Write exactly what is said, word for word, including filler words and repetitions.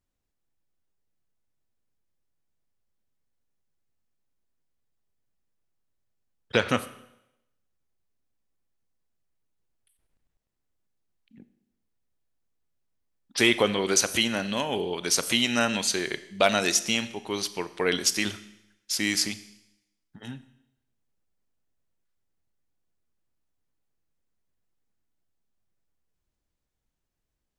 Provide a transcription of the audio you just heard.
Claro. Sí, cuando desafinan, ¿no? O desafinan, o se van a destiempo, cosas por, por el estilo. Sí, sí. Ujú.